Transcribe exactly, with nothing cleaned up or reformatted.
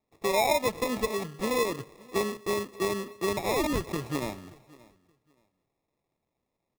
for all the things that we did in, in, in, in honor to him.